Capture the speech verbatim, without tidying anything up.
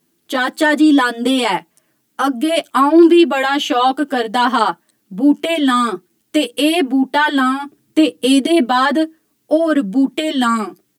चाचा जी लांदे ऐ। अग्गें अ'ऊं बी बड़ा शौक करदा हा बूह्टे लां ते एह् बूह्टा लां ते एह्दे बाद होर बूह्टे लां।